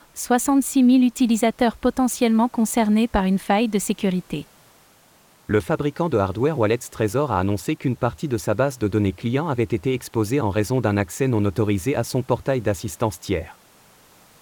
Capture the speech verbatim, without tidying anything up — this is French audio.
soixante-six mille utilisateurs potentiellement concernés par une faille de sécurité. Le fabricant de hardware Wallets Trezor a annoncé qu'une partie de sa base de données client avait été exposée en raison d'un accès non autorisé à son portail d'assistance tiers.